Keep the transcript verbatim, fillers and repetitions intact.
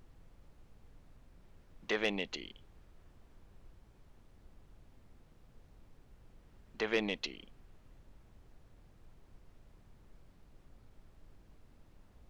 divinity, divinity,